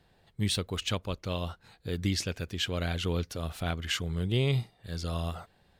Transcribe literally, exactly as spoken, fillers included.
műszakos csapata díszletet is varázsolt a Fabre Show mögé. Ez a